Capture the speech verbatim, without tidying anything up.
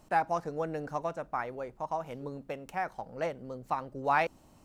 แต่พอถึงวันหนึ่งเขาก็จะไปเว้ยเพราะเขาเห็นมึงเป็นแค่ของเล่นมึงฟังกูไว้